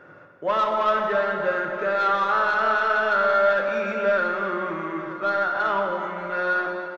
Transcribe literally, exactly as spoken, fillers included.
ووجدك عائلا فأغنى